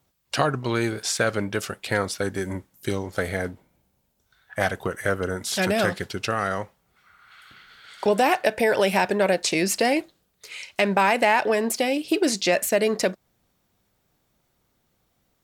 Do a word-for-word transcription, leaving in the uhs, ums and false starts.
It's hard to believe that seven different counts they didn't feel they had adequate evidence to take it to trial. Well, that apparently happened on a Tuesday. And by that Wednesday, he was jet setting to